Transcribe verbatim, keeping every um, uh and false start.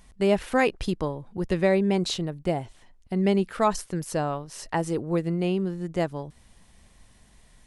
They affright people with the very mention of death, and many cross themselves as it were the name of the devil.